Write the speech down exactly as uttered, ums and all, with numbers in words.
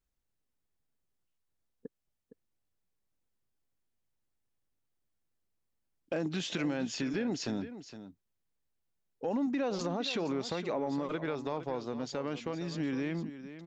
Endüstri mühendisliği değil mi senin? Onun biraz daha şey oluyor sanki, alanları biraz daha fazla. Mesela ben şu an İzmir'deyim.